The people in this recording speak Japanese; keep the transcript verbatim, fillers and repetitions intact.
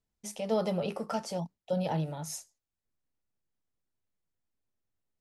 ですけど、でも行く価値は本当にあります。